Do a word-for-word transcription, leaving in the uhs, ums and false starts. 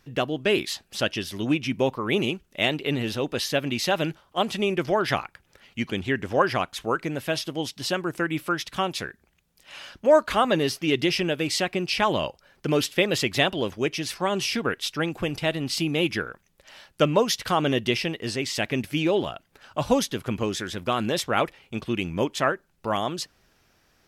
double bass, such as Luigi Boccherini and, in his Opus seventy-seven, Antonin Dvorak. You can hear Dvorak's work in the festival's December thirty-first concert. More common is the addition of a second cello, the most famous example of which is Franz Schubert's String Quintet in C major. The most common addition is a second viola. A host of composers have gone this route, including Mozart, Brahms,